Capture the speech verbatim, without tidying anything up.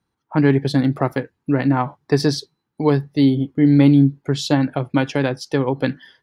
one hundred eighty percent in profit right now. This is with the remaining percent of my chart that's still open.